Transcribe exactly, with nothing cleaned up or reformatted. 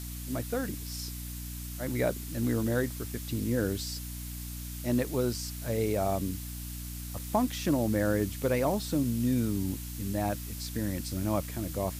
in my thirties. Right? We got, and we were married for fifteen years, and it was a um, a functional marriage. But I also knew in that experience, and I know I've kind of gone